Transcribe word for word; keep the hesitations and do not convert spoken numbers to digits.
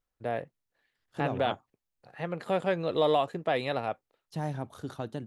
ได้คือแบบว่าหั่นแบบให้มันค่อยๆเลาะๆขึ้นไปอย่างเงี้ยเหรอครับใช่ครับคือเขาจะ